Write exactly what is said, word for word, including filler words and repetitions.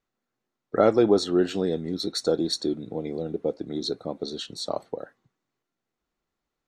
Bradley was originally a music studies student when he learned about the music composition software.